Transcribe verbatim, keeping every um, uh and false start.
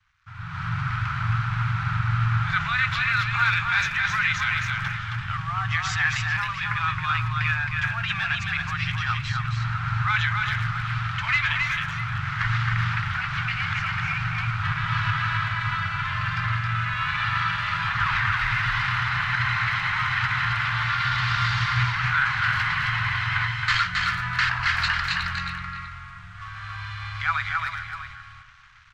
Roger, Sandy. Tell him we've got like uh, twenty minutes before she jumps. Roger, roger. twenty minutes. Gallagher, Gallagher.